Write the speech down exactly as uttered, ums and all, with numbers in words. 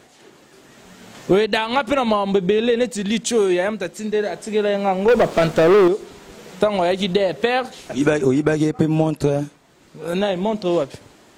We danga pena mambebele neti licho ya mta tindela atigela ngango ba pantalon tango ya ki de père. Iba oyiba ge pe montre. Na montre wapi.